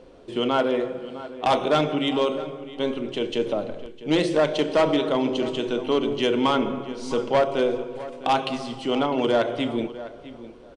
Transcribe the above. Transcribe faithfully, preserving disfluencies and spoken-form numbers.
a granturilor pentru cercetare. Nu este acceptabil ca un cercetător german să poată achiziționa un reactiv în